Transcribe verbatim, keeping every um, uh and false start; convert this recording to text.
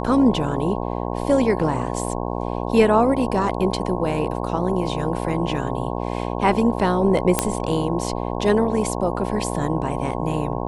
Come, Johnny, fill your glass. He had already got into the way of calling his young friend Johnny, having found that Missus Ames generally spoke of her son by that name.